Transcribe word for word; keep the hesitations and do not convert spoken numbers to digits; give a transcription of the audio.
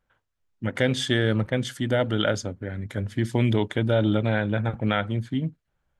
ما كانش ما كانش فيه دهب للاسف، يعني كان في فندق كده اللي انا اللي احنا كنا قاعدين فيه.